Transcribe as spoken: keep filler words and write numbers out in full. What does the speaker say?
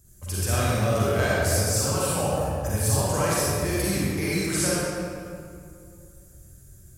To tell you about the bags and so much more, and it's all priced at fifty to eighty percent.